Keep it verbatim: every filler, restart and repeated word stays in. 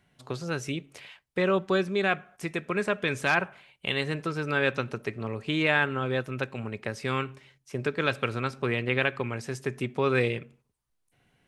cosas así. Pero pues mira, si te pones a pensar, en ese entonces no había tanta tecnología, no había tanta comunicación. Siento que las personas podían llegar a comerse este tipo de